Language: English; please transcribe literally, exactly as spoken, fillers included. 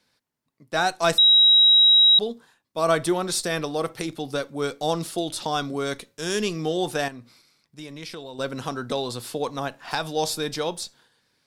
that I think, but I do understand a lot of people that were on full-time work earning more than the initial eleven hundred dollars a fortnight have lost their jobs.